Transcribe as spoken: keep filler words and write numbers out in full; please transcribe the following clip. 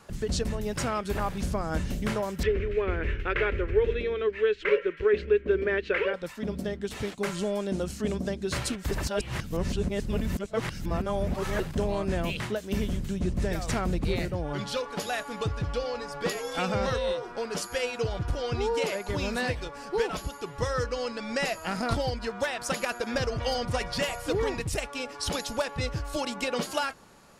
Bitch a million times and I'll be fine. You know I'm genuine. I got the rollie on the wrist with the bracelet to match. I got the Freedom Thinkers pinkles on and the Freedom Thinkers two for touch. My own over the dawn now. Let me hear you do your things. Time to get yeah. it on. Them jokers laughing, but the dawn is back. King uh-huh. Murphy on the spade on pouring the yak. Queens nigga. Bet I put the bird on the mat. Uh-huh. Calm your raps. I got the metal arms like Jax. So bring the tech in, switch weapon. forty get them flocked.